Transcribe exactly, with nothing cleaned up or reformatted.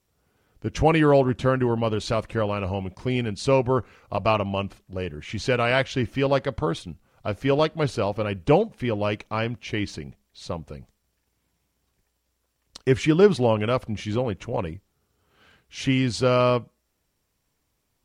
The twenty-year-old returned to her mother's South Carolina home and clean and sober about a month later. She said, I actually feel like a person. I feel like myself, and I don't feel like I'm chasing something. If she lives long enough, and she's only twenty, she's uh,